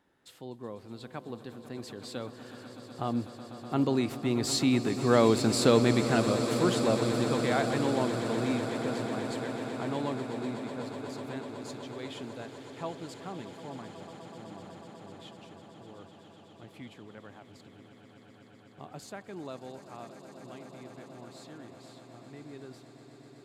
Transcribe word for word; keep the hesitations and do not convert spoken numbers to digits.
Full growth, and there's a couple of different things here. So, um, unbelief being a seed that grows, and so maybe kind of a first level, you think, okay, I, I no longer believe because of my experience. I no longer believe because of this event or this situation that help is coming for my life, or my relationship, or my future, whatever it happens to be. Uh, a second level uh, might be a bit more serious. Uh, maybe it is